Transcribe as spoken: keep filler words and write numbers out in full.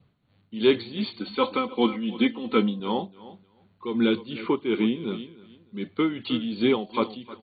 Il existe certains produits décontaminants, comme la diphotérine, mais peu utilisés en pratique